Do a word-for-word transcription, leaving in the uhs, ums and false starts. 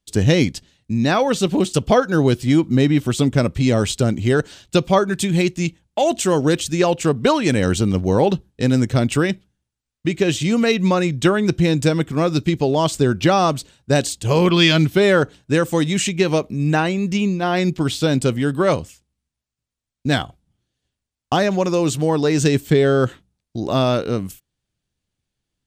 to hate. Now we're supposed to partner with you, maybe for some kind of P R stunt here, to partner to hate the ultra-rich, the ultra-billionaires in the world and in the country. Because you made money during the pandemic when other people lost their jobs. That's totally unfair. Therefore, you should give up ninety-nine percent of your growth. Now, I am one of those more laissez-faire, uh,